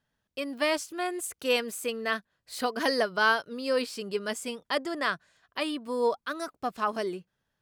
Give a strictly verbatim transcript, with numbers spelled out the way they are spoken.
Investment ꯁ꯭ꯀꯦꯝꯁꯤꯡꯅ ꯁꯣꯛꯍꯜꯂꯕ ꯃꯤꯑꯣꯏꯁꯤꯡꯒꯤ ꯃꯁꯤꯡ ꯑꯗꯨꯅ ꯑꯩꯕꯨ ꯑꯉꯛꯄ ꯐꯥꯎꯍꯜꯂꯤ꯫